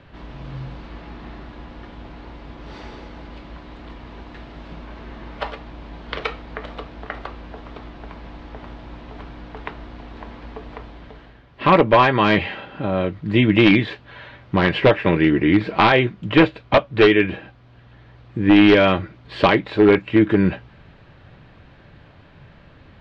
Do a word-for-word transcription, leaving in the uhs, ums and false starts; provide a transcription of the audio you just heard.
How to buy my uh, D V Ds, my instructional D V Ds. I just updated the uh, site so that you can